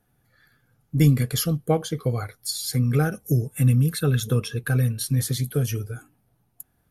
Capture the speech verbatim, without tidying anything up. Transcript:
Vinga, que som pocs i covards. Senglar u, enemics a les dotze, calents, necessito ajuda.